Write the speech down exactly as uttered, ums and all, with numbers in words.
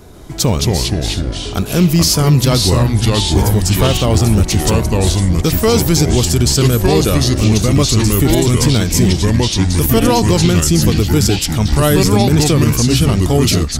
tons, an M V Sam Jaguar with forty-five thousand metric tons. The first visit was to the Seme border on November twenty-fifth, twenty nineteen. The federal government team for the visit comprised the Minister of Information and Culture,